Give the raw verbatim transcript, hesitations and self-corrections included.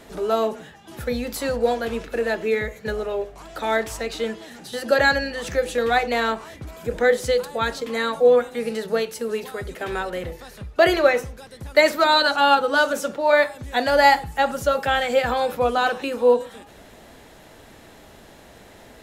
below. For YouTube, won't let me put it up here in the little card section. So just go down in the description right now. You can purchase it to watch it now, or you can just wait two weeks for it to come out later. But anyways, thanks for all the, uh, the love and support. I know that episode kind of hit home for a lot of people.